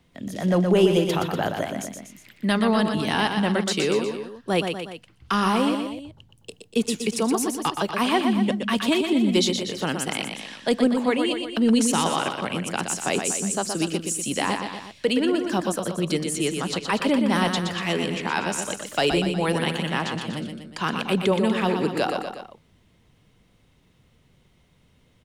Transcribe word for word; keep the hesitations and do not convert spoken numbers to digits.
and, and the way they talk about things. Number one, yeah. Number two, like, like I, it's it's almost like, like I have, no, I can't even envision it, is what I'm saying. Like when Kourtney, I mean, we saw a lot of Kourtney and Scott's fights and stuff, so we could see that. But even with couples that like we didn't see as much, like I could imagine Kylie and Travis like fighting more than I can imagine Kim and Kanye. I don't know how it would go.